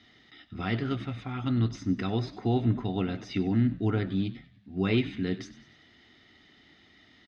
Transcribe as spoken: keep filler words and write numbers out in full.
Weitere Verfahren nutzen Gauß-Kurvenkorrelationen oder die Wavelet.